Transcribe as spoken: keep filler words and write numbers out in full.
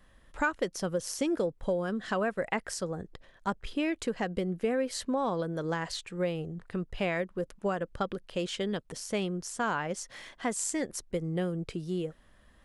Profits of a single poem, however excellent, appear to have been very small in the last reign, compared with what a publication of the same size has since been known to yield.